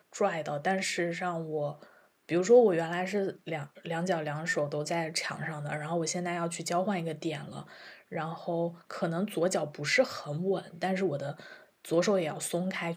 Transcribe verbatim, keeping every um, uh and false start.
拽到，但事实上我比如说我原来是两两脚两手都在墙上的，然后我现在要去交换一个点了，然后可能左脚不是很稳，但是我的左手也要松开